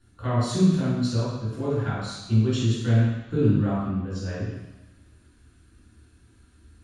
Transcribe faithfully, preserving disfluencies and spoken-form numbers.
Karl soon found himself before the house in which his friend Höhenrauchen resided.